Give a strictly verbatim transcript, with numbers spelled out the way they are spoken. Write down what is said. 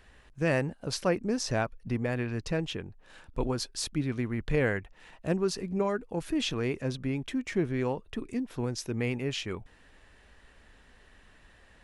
Then a slight mishap demanded attention, but was speedily repaired, and was ignored officially as being too trivial to influence the main issue.